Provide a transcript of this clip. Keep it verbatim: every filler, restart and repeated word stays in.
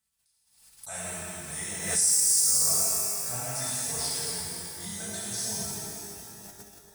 Ein D S-Server kann man sich vorstellen wie ein Telefonbuch.